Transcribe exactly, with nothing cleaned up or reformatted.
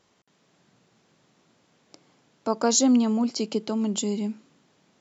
покажи мне мультики том и джерри